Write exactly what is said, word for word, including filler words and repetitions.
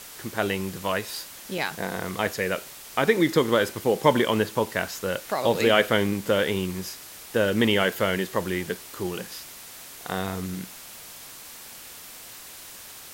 compelling device. Yeah. Um, I'd say that, I think we've talked about this before, probably on this podcast, that probably. Of the iPhone thirteens, the mini iPhone is probably the coolest. Um,